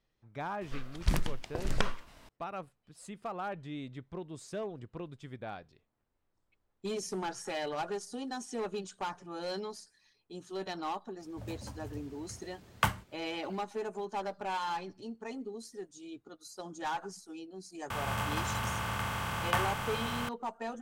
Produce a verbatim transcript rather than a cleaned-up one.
Bagagem muito importante para se falar de, de produção, de produtividade. Isso, Marcelo. A Vestui nasceu há vinte e quatro anos em Florianópolis, no berço da agroindústria. É uma feira voltada para a indústria de produção de aves, suínos e agora peixes. Ela tem o papel de